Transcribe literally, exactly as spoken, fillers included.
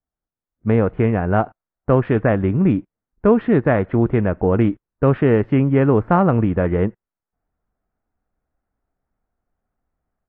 没有天然了，都是在灵里，都是在诸天的国里，都是新耶路撒冷里的人。